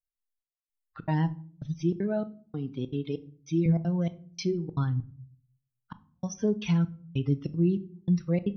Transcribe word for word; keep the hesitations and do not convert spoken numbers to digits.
graph of zero point eight eight zero eight two one. I also calculated the refund rate